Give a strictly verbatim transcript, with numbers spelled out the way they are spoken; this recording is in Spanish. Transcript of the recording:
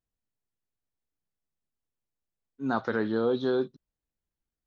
No, pero yo, yo,